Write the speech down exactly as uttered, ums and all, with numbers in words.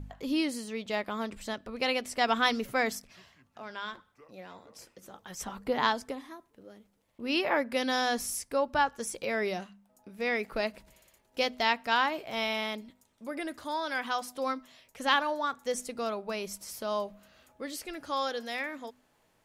He uses reject one hundred percent, but we got to get this guy behind me first. Or not. You know, it's, it's, all, it's all good. I was going to help you, buddy. We are going to scope out this area very quick. Get that guy, and we're going to call in our Hellstorm because I don't want this to go to waste. So we're just going to call it in there.